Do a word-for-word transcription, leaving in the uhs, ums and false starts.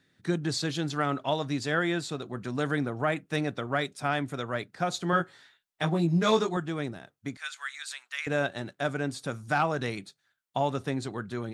good decisions around all of these areas so that we're delivering the right thing at the right time for the right customer. And we know that we're doing that because we're using data and evidence to validate all the things that we're doing.